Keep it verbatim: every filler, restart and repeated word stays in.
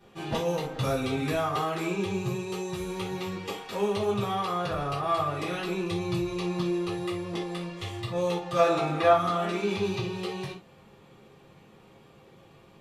ओ Kalyani ओ Narayani ओ Kalyani.